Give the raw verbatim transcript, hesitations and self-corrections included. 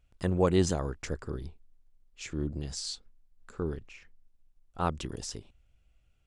And what is our trickery, shrewdness, courage, obduracy?